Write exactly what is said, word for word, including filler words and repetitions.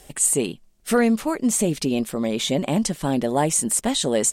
C. For important safety information and to find a licensed specialist,